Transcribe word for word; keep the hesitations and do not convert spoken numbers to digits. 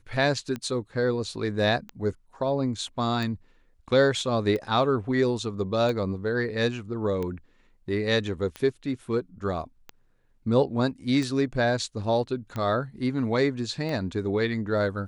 passed it so carelessly that, with crawling spine, Claire saw the outer wheels of the bug on the very edge of the road, the edge of a fifty-foot drop. Milt went easily past the halted car, even waved his hand to the waiting driver.